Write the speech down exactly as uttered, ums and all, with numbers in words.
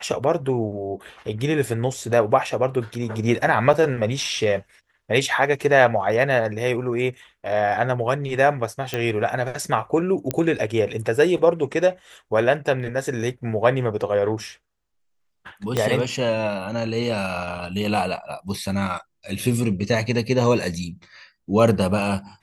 بعشق برضو الجيل اللي في النص ده، وبعشق برضو الجيل الجديد. انا عامه ماليش ماليش حاجه كده معينه اللي هي يقولوا ايه، آه انا مغني ده ما بسمعش غيره. لا، انا بسمع كله وكل الاجيال. انت زيي برضو كده، ولا انت من الناس اللي هيك مغني ما بتغيروش؟ بص يا يعني انت. باشا، انا ليا ليا لا لا لا بص، انا الفيفوريت بتاعي كده كده هو القديم. وردة بقى،